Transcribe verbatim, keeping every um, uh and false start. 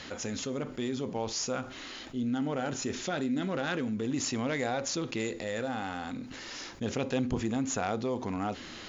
in sovrappeso possa innamorarsi e far innamorare un bellissimo ragazzo che era nel frattempo fidanzato con un altro.